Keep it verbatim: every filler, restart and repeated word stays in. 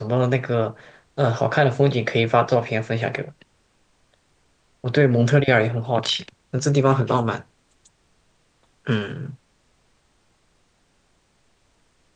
到了那个呃好看的风景，可以发照片分享给我。我对蒙特利尔也很好奇，那这地方很浪漫。嗯。